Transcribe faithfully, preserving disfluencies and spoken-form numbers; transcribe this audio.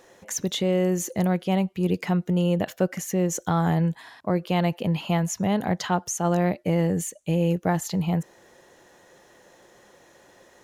which is an organic beauty company that focuses on organic enhancement. Our top seller is a breast enhancement.